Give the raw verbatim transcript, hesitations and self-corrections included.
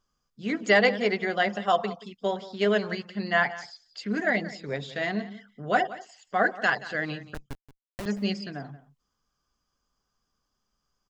You've dedicated your life to helping people heal and reconnect to their intuition. What sparked that journey? I just need to know.